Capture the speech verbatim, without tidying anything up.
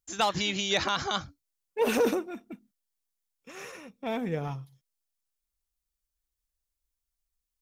制造 T P 呀、啊！哎呀，